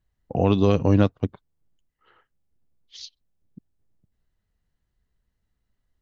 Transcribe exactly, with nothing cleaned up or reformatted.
Orada oynatmak